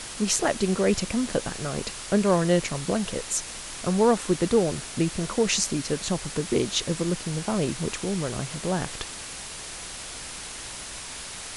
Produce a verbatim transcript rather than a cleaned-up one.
We slept in greater comfort that night, under our inertron blankets, and were off with the dawn, leaping cautiously to the top of the ridge overlooking the valley which Wilma and I had left.